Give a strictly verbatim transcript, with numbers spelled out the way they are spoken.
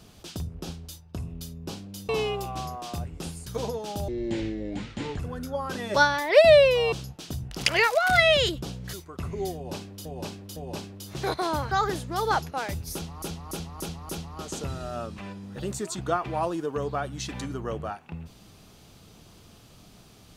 Oh, he's so... The one you wanted. Buddy! I got Wally! Super cool. Cool, cool. All his robot parts. Awesome. I think since you got Wally the robot, you should do the robot.